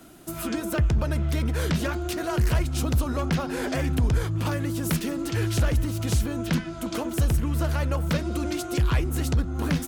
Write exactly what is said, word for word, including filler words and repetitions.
Zu dir sagt man entgegen, ja Killer reicht schon so locker. Ey du peinliches Kind, schleich dich geschwind. Du kommst als Loser rein, auch wenn du nicht die Einsicht mitbringst.